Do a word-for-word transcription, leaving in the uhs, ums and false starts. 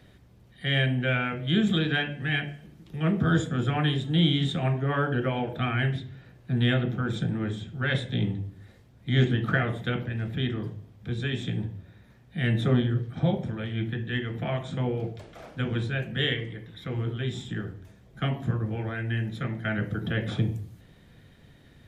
And uh, usually that meant one person was on his knees on guard at all times, and the other person was resting, usually crouched up in a fetal position. And so you hopefully you could dig a foxhole that was that big, so at least you're comfortable and in some kind of protection.